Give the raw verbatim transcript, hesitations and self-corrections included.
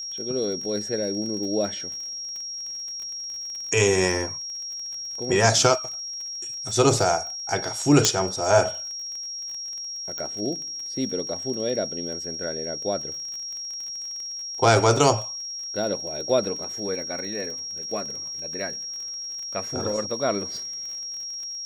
Yo creo que puede ser algún uruguayo. Eh, mirá, yo... Nosotros a, a Cafú lo llegamos a ver. ¿A Cafú? Sí, pero Cafú no era primer central, era cuatro. ¿Jugaba de cuatro? Claro, jugaba de cuatro. Cafú era carrilero, de cuatro, lateral. Cafú, claro. Roberto Carlos.